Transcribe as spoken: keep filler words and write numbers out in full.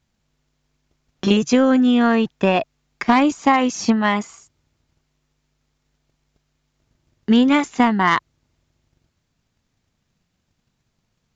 議場において開催します。皆様